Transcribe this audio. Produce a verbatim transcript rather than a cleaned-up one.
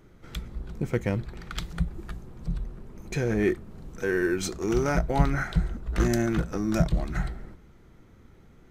If I can. Okay, there's that one and that one.